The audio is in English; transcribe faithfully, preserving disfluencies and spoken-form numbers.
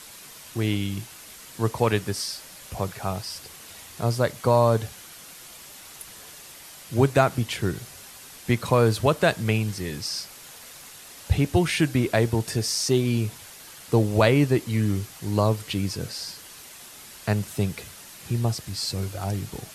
we recorded this podcast. I was like, God, would that be true? Because what that means is people should be able to see the way that you love Jesus and think, he must be so valuable.